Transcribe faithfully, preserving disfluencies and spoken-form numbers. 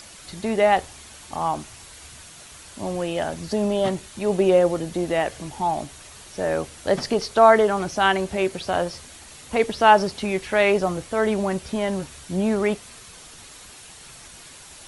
to do that. Um, when we uh, zoom in, you'll be able to do that from home. So let's get started on assigning paper size, paper sizes to your trays on the thirty-one ten new Ricoh